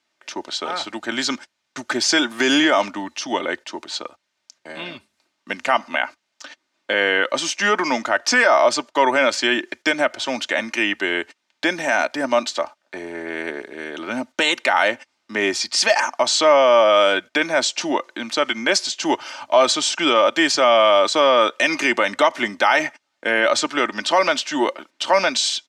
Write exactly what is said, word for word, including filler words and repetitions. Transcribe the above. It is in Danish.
turbaseret. Ah. Så du kan ligesom, du kan selv vælge, om du er tur- eller ikke turbaseret. Mm. Øh, men kampen er. Øh, og så styrer du nogle karakterer, og så går du hen og siger, at den her person skal angribe den her, det her monster, øh, eller den her bad guy, med sit sværd, og så den her tur, så er det den næstes tur, og så skyder, og det er så, så angriber en goblin dig, øh, og så bliver det min troldmandstur, troldmands